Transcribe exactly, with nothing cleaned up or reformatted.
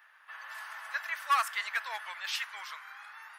У меня три фласки, я не готов был, мне щит нужен.